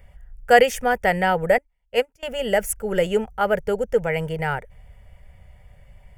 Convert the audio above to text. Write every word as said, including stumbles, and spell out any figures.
Karishma தன்னாவுடன் M T V love ஸ்கூலையும் அவர் தொகுத்து வழங்கினார்.